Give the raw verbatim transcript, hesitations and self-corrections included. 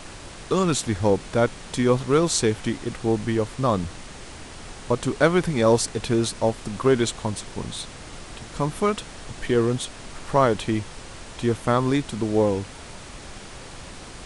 earnestly hope that to your real safety it will be of none, but to everything else it is of the greatest consequence, to comfort, appearance, propriety, to your family, to the world.